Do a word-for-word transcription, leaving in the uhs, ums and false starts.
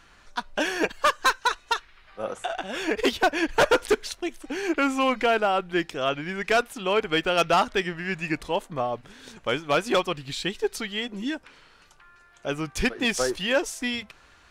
Was? Ich, du sprichst, das ist so ein geiler Anblick gerade. Diese ganzen Leute, wenn ich daran nachdenke, wie wir die getroffen haben. Weiß, weiß ich auch noch die Geschichte zu jedem hier? Also Titney Spears, die